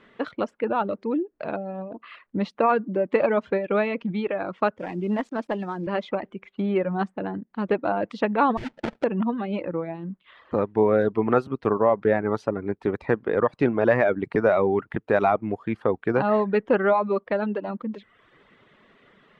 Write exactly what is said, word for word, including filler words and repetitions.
تخلص كده على طول آآ مش تقعد تقرا في رواية كبيرة فترة، يعني دي الناس مثلًا اللي ما عندهاش وقت كتير مثلًا، هتبقى تشجّعهم أكتر إن هم يقروا يعني. طب وبمناسبة الرعب يعني مثلًا أنتِ بتحبي رُحتِ الملاهي قبل كده أو ركبتِ ألعاب مخيفة وكده؟ آه، وبيت الرعب والكلام ده، لأ ما كنتش